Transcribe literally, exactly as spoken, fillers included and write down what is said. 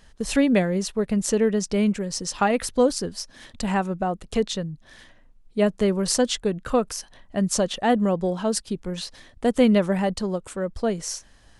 The Three Marys were considered as dangerous as high explosives to have about the kitchen, yet they were such good cooks and such admirable housekeepers that they never had to look for a place.